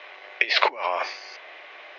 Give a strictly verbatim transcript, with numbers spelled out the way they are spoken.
Esquara.